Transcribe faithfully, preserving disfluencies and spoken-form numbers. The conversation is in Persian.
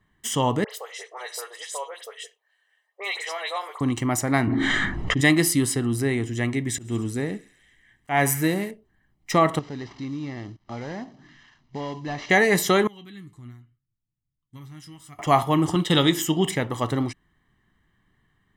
ثابت باشه، اون استراتژی ثابت باشه. اینه که شما نگاه میکنی که مثلا تو جنگ سی و سه روزه یا تو جنگ بیست و دو روزه غزه چهار تا فلسطینیه آره با لشکر اسرائیل مقابله میکنن و مثلا شما خ... تو اخبار میخونی تل آویو سقوط کرد به خاطر مش...